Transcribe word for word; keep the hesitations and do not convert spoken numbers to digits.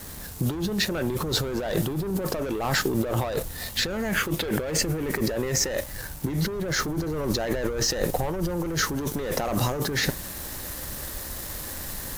দুইজন সেনা নিখোঁজ হয়ে যায়। দুই দিন পর তাদের লাশ উদ্ধার হয়। সেনার এক সূত্রে ডয়েচে ভেলেকে জানিয়েছে বিদ্রোহীরা সুবিধাজনক জায়গায় রয়েছে। ঘন জঙ্গলের সুযোগ নিয়ে তারা ভারতীয়